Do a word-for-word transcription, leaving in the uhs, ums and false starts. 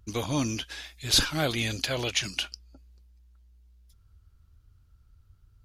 Behund is highly intelligent.